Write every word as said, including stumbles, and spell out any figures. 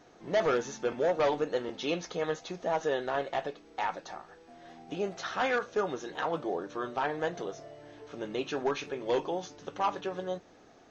Never has this been more relevant than in James Cameron's two thousand nine epic Avatar. The entire film is an allegory for environmentalism, from the nature-worshipping locals to the profit-driven